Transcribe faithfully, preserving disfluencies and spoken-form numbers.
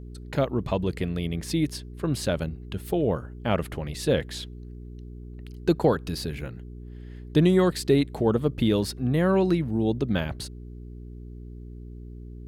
cut Republican-leaning seats from seven to four out of twenty-six. The court decision. The New York State Court of Appeals narrowly ruled the maps